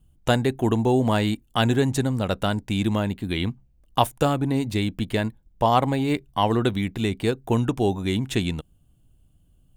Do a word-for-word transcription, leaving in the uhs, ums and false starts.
തന്റെ കുടുംബവുമായി അനുരഞ്ജനം നടത്താൻ തീരുമാനിക്കുകയും അഫ്താബിനെ ജയിപ്പിക്കാൻ പാർമയെ അവളുടെ വീട്ടിലേക്ക് കൊണ്ടുപോകുകയും ചെയ്യുന്നു.